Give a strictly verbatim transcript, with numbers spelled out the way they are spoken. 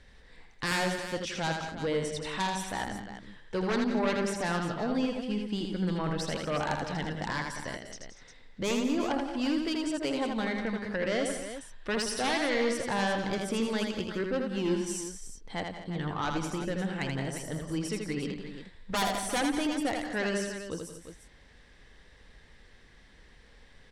As the truck whizzed past them, the one board was found only a few feet from the motorcycle at the time of the accident. They knew a few things that they had learned from Curtis. For starters, um, it seemed like a group of youths had, you know, obviously been behind this, and police agreed. But some things that Curtis was